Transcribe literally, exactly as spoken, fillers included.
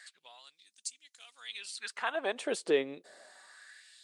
basketball, and the team you're covering is is kind of interesting.